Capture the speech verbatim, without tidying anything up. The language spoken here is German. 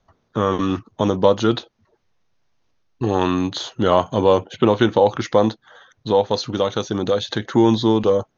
ähm, on a budget. Und ja, aber ich bin auf jeden Fall auch gespannt. So auch, was du gesagt hast, eben mit der Architektur und so, da